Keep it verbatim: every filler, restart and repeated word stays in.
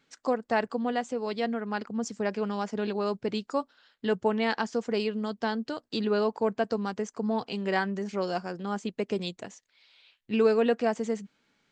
cortar como la cebolla normal, como si fuera que uno va a hacer el huevo perico, lo pone a, a sofreír no tanto y luego corta tomates como en grandes rodajas, ¿no? Así pequeñitas. Luego lo que haces es